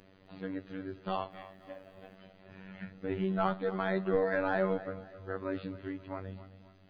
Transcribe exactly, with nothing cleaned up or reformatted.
Sing it through this top. But he knocked at my door and I opened. Revelation three twenty.